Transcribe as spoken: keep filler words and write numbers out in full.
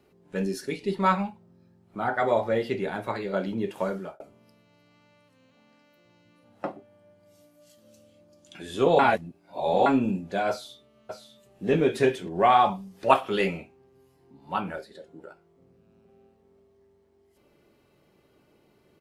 wenn sie es richtig machen. Ich mag aber auch welche, die einfach ihrer Linie treu bleiben. So, und das, das Limited Raw Bottling. Mann, hört sich das gut an.